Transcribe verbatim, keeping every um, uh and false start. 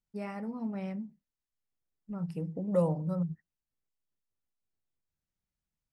da đúng không em? Mà kiểu cũng đồn thôi mà.